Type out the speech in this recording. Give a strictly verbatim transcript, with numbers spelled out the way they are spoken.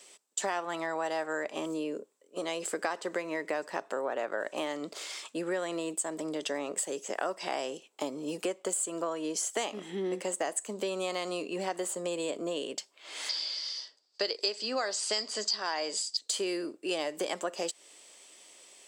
traveling or whatever, and you, you know, you forgot to bring your Go Cup or whatever, and you really need something to drink. So you say, okay, and you get the single-use thing mm-hmm. because that's convenient and you, you have this immediate need. But if you are sensitized to, you know, the implications